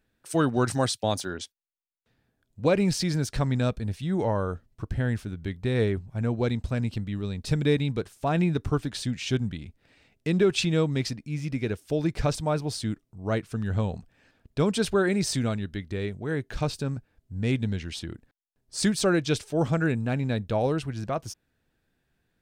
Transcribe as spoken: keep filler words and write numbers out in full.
For a word from our sponsors. Wedding season is coming up, and if you are preparing for the big day, I know wedding planning can be really intimidating, but finding the perfect suit shouldn't be. Indochino makes it easy to get a fully customizable suit right from your home. Don't just wear any suit on your big day, wear a custom made-to-measure suit. Suits start at just four hundred ninety-nine dollars, which is about the